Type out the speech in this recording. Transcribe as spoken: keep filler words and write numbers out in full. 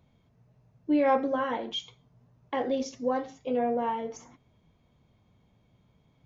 We are obliged, at least once in our lives,